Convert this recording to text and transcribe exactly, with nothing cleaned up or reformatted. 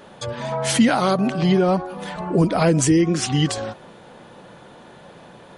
Vier Abendlieder und ein Segenslied